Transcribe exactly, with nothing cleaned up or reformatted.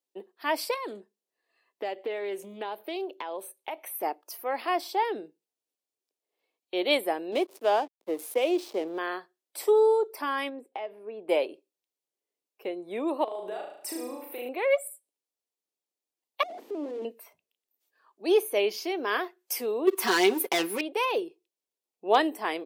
Hashem, that there is nothing else except for Hashem. It is a mitzvah to say Shema two times every day. Can you hold up two fingers? Excellent! We say Shema two times every day. One time